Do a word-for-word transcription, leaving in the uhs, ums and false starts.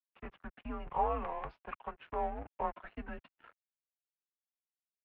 It's repealing all laws that control or prohibit